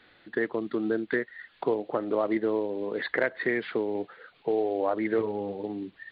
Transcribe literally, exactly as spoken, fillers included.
contundente cuando ha habido scratches o, o ha habido